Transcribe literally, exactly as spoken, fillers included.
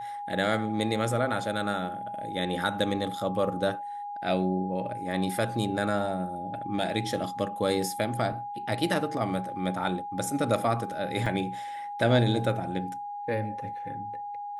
انا واعي مني مثلا عشان انا يعني عدى مني الخبر ده، او يعني فاتني ان انا ما قريتش الاخبار كويس، فاهم؟ فاكيد هتطلع مت- متعلم، بس انت دفعت ت- يعني تمن اللي انت اتعلمته. فهمتك فهمتك.